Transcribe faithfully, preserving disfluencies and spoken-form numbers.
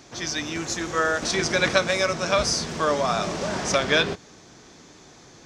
She's a YouTuber. She's gonna come hang out at the house for a while. Sound good?